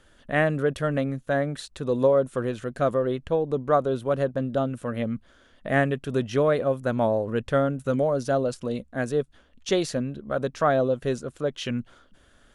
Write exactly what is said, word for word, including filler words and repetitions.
and, returning thanks to the Lord for his recovery, told the brothers what had been done for him, and, to the joy of them all, returned the more zealously, as if chastened by the trial of his affliction.